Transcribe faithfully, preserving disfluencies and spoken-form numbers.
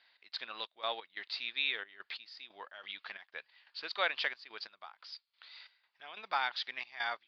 it's going to look well with your T V or your P C wherever you connect it. So let's go ahead and check and see what's in the box. Now in the box, you're going to have